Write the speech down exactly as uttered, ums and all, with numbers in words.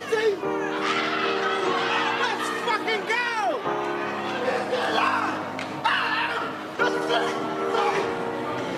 See? Let's fucking go!